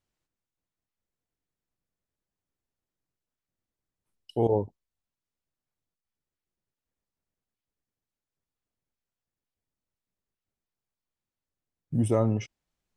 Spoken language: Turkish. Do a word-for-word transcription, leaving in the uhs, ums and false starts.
O güzelmiş.